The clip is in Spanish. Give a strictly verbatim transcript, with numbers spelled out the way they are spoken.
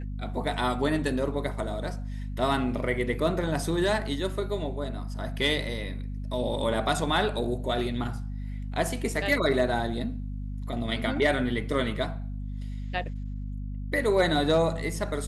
A, poca, a buen entendedor, pocas palabras. Estaban requete contra en la suya y yo fue como, bueno, ¿sabes qué? Eh, o, o la paso mal o busco a alguien más. Así que saqué claro. a bailar a alguien cuando me uh-huh. cambiaron electrónica. Claro. Pero bueno, yo, esa persona